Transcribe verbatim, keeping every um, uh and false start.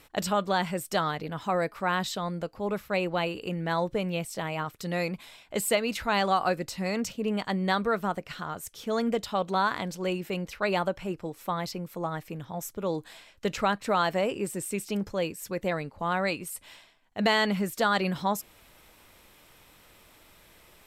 A toddler has died in a horror crash on the Calder Freeway in Melbourne yesterday afternoon. A semi-trailer overturned, hitting a number of other cars, killing the toddler and leaving three other people fighting for life in hospital. The truck driver is assisting police with their inquiries. A man has died in hospital.